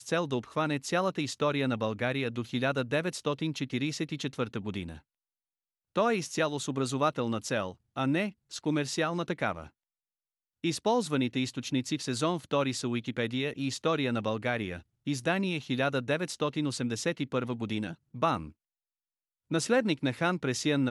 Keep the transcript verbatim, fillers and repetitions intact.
с цел да обхване цялата история на България до хиляда деветстотин четиридесет и четвърта година. То е изцяло с образователна цел, а не с комерциална такава. Използваните източници в сезон втори са Уикипедия и История на България, издание хиляда деветстотин осемдесет и първа година, Бан. Наследник на хан Пресиян